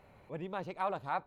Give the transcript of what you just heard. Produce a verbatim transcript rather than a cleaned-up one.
วันนี้มาเช็คเอาท์เหรอครับ